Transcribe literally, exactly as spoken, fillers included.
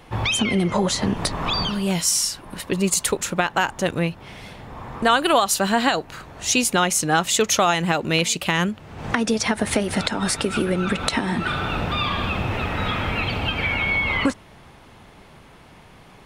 Something important. Oh, yes. We need to talk to her about that, don't we? No, I'm going to ask for her help. She's nice enough. She'll try and help me if she can. I did have a favour to ask of you in return.